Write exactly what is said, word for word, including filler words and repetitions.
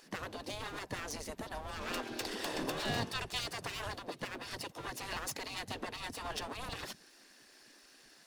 تعددية وتعزيز تنوعها. تركيا تتعهد بتعبئة قوتها العسكرية البرية والجوية